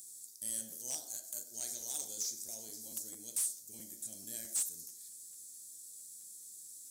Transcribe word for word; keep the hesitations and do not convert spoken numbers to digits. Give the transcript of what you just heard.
And a lot, like a lot of us, you're probably wondering what's going to come next. And